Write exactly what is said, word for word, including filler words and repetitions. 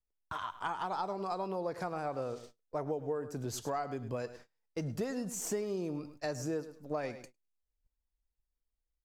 I, I, I don't know. I don't know like kind of how to, like what word to describe it, but it didn't seem as if like